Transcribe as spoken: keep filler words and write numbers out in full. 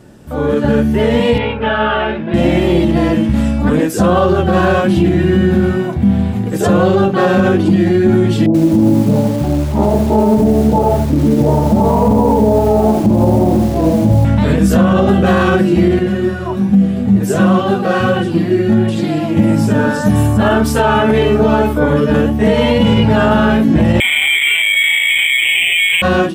For the thing I made, and when it's all about you, it's all about you. When it's all about you, it's all about you, Jesus. I'm sorry, Lord, for the thing I made.